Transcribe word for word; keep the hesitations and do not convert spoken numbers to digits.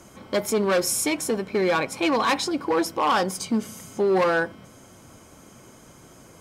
that's in row six of the periodic table actually corresponds to four